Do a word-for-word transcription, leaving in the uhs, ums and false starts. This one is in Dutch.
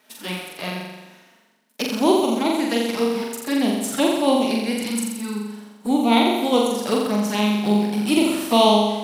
spreekt. En ik hoop oprecht dat je ook hebt kunnen terughoren in dit interview hoe waardevol het dus ook kan zijn om in ieder geval